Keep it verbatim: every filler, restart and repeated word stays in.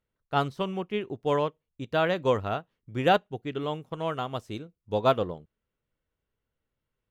কাঞ্চনমতীৰ ওপৰত ইটাৰে গঢ়া বিৰাট পকী দলংখনৰ নাম আছিল বগা দলং।